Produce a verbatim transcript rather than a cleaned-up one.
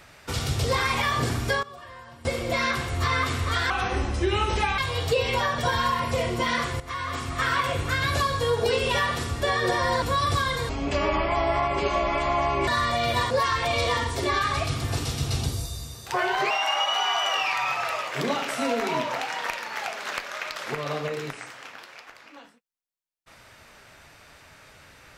Well done, ladies.